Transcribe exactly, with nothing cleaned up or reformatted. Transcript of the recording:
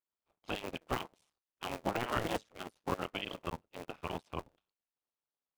playing the drums, and whatever instruments were available in the household.